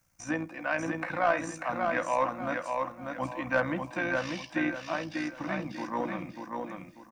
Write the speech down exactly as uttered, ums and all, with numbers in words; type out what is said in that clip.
sind in einem Kreis angeordnet und in der Mitte steht ein Springbrunnen.